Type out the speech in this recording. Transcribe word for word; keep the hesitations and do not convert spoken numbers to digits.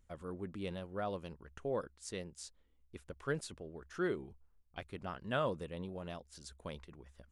however, would be an irrelevant retort, since, if the principle were true, I could not know that anyone else is acquainted with him.